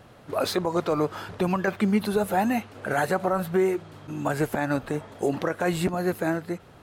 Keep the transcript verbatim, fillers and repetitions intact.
असे बघत आलो. ते म्हणतात की मी तुझा फॅन आहे. राजा परांजपे माझे फॅन होते, ओमप्रकाशजी माझे फॅन होते.